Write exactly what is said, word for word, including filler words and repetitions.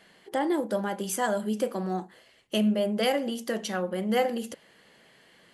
tan automatizados, ¿viste? Como en vender, listo, chau, vender, listo.